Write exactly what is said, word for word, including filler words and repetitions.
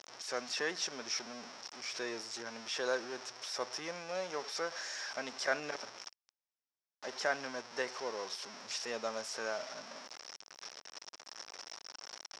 Sen şey için mi düşündün üç D yazıcı, yani bir şeyler üretip satayım mı, yoksa hani kendime kendime dekor olsun işte, ya da mesela hani